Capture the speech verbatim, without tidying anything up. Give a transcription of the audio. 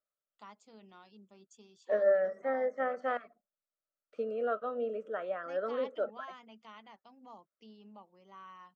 การ์ดเชิญเนาะ เอinvitation อ ใช่ ๆ ๆ ทีนี้เราต้องมีลิสต์หลายอย่าง ในกเราต้องารรี์ด บจด ไว แต่ว่าในการ์ดอะต้องบอกธีม บอกเวลา